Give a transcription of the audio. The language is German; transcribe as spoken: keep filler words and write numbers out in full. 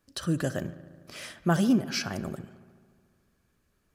Trügerin. Marienerscheinungen.